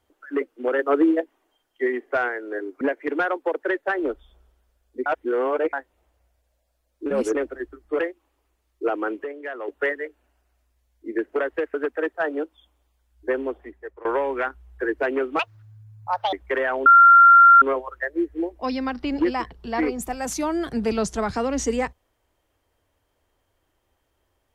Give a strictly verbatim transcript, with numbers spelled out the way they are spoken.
Félix Moreno Díaz, que hoy está en el... La firmaron por tres años. La infraestructura la mantenga, la opere, y después de tres años vemos si se prorroga tres años más, okay. Se crea un nuevo organismo. Oye, Martín, y la, la sí. reinstalación de los trabajadores sería